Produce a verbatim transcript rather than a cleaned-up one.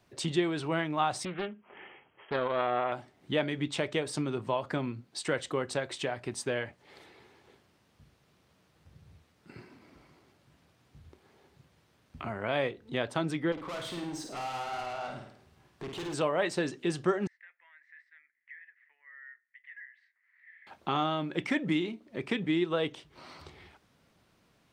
T J was wearing last season. So uh, yeah, maybe check out some of the Volcom stretch Gore-Tex jackets there. All right. Yeah, tons of great questions. Uh, the kid is all right. Says, is Burton's step-on system good for beginners? Um, it could be. It could be. Like,